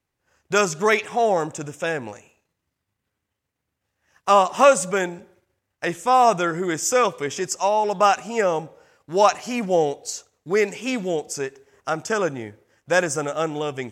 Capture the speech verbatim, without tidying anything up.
does great harm to the family. A husband, a father who is selfish, it's all about him, what he wants, when he wants it. I'm telling you, that is an unloving